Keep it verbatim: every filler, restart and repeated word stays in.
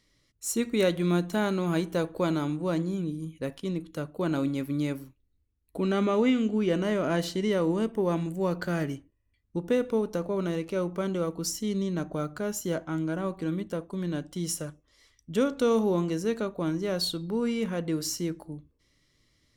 Siku ya Jumatano haitakuwa na mvua nyingi, lakini kutakuwa na unyevunyevu. Kuna mawingu yanayoashiria uwepo wa mvua kali. Upepo utakuwa unaelekea upande wa kusini na kwa kasi ya angalau kilomita kumi na tisa. Joto huongezeka kuanzia asubuhi hadi usiku.